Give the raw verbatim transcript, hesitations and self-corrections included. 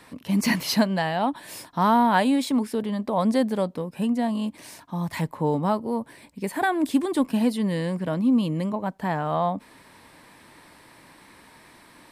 괜찮으셨나요? 아, 아이유 씨 목소리는 또 언제 들어도 굉장히 어, 달콤하고 이렇게 사람 기분 좋게 해주는 그런 힘이 있는 것 같아요.